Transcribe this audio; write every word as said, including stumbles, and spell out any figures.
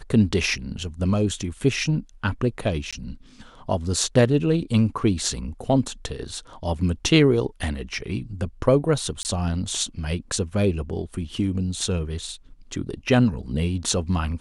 conditions of the most efficient application of the steadily increasing quantities of material energy the progress of science makes available for human service to the general needs of mankind.